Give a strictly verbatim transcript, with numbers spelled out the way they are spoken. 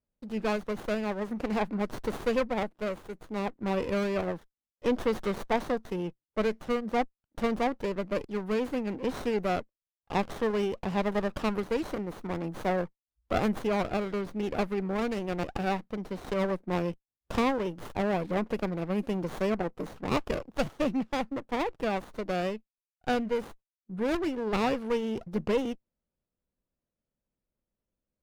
you guys were saying I wasn't going to have much to say about this. It's not my area of interest or specialty, but it turns up turns out, David, that you're raising an issue that actually I had a little conversation this morning. So the N C R editors meet every morning, and I, I happen to share with my colleagues, oh, I don't think I'm going to have anything to say about this rocket thing on the podcast today. And this really lively debate